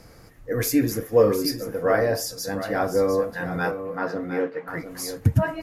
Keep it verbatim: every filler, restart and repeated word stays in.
It receives the flows of the Frias, Santiago, and Mazamiote creeks.